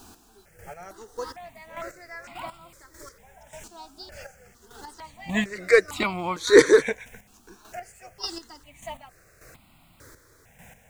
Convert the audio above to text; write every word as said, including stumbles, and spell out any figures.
Не двигать тему вообще. Рассупили таких собак.